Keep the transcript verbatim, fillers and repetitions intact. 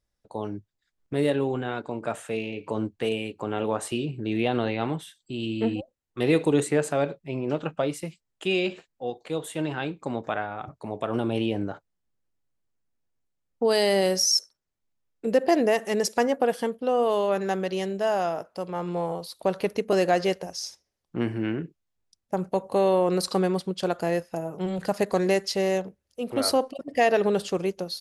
con media luna, con café, con té, con algo así, liviano, digamos, y Ujú. me dio curiosidad saber en otros países qué es o qué opciones hay como para, como para una merienda. Pues depende. En España, por ejemplo, en la merienda tomamos cualquier tipo de galletas. Ujú, Tampoco nos comemos mucho la cabeza. Un café con leche, claro. incluso puede caer algunos churritos.